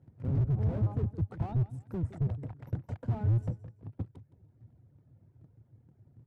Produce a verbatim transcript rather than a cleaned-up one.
Du kannst, du kannst.